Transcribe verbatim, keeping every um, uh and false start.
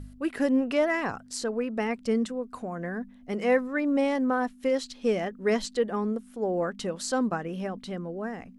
We couldn't get out, so we backed into a corner, and every man my fist hit rested on the floor till somebody helped him away.